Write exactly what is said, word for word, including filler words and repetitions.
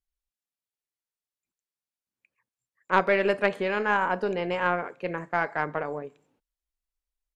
Ah, pero le trajeron a, a tu nene a que nazca acá en Paraguay.